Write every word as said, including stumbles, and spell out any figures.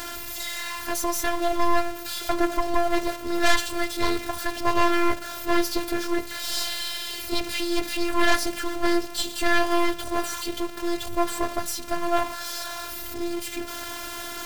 Sincèrement, un peu pour moi, on va dire que là, je trouvais qu'il allait parfaitement dans le, dans le style que je jouais. Et puis, et puis voilà, c'est tout, ouais, kicker, euh, trois fois, qui est au point, trois fois par-ci par-là.